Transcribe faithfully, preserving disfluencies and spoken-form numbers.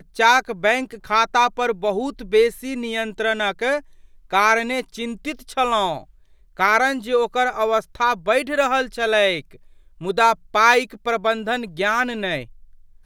बच्चाक बैंक खाता पर बहुत बेसी नियंत्रणक कारणेँ चिन्तित छलहुँ कारण जे ओकर अवस्था बढ़ि रहल छलैक मुदा पाइक प्रबंधन ज्ञान नहि।